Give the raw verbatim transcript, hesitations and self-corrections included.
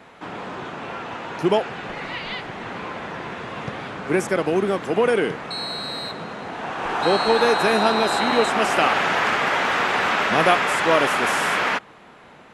久保、プレスからボールがこぼれる。ここで前半が終了しました。まだスコアレスです。